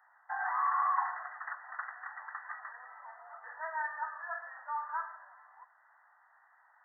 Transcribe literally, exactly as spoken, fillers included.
ถึงเวลาครับเลือกหนึ่งซองครับ